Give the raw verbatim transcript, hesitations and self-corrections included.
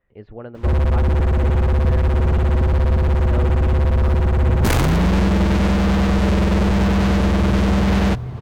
is one of the most popular